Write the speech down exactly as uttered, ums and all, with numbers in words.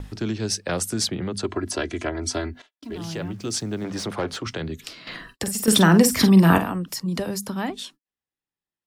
Natürlich als erstes wie immer zur Polizei gegangen sein. Genau, Welche ja. Ermittler sind denn in diesem Fall zuständig? Das ist das Landeskriminalamt Niederösterreich.